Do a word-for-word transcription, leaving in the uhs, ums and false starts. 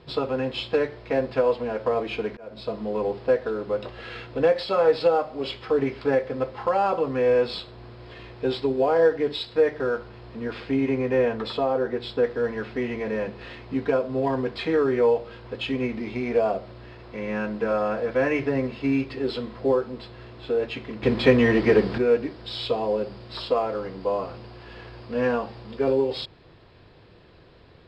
of an inch thick. Ken tells me I probably should have gotten something a little thicker, but the next size up was pretty thick, and the problem is as the wire gets thicker and you're feeding it in, the solder gets thicker and you're feeding it in, you've got more material that you need to heat up. And uh, if anything, heat is important so that you can continue to get a good solid soldering bond. Now, I've got a little